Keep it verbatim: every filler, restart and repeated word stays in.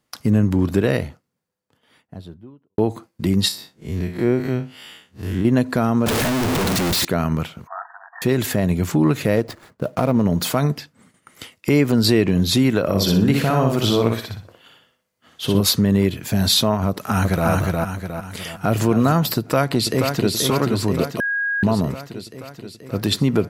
in een boerderij. En ze doet ook dienst in de keuken, de linnenkamer en de portierskamer. Veel fijne gevoeligheid de armen ontvangt, evenzeer hun zielen als hun lichamen verzorgt, zoals meneer Vincent had aangeraden. Haar voornaamste taak is echter het zorgen voor de mannen. Dat is niet bepaald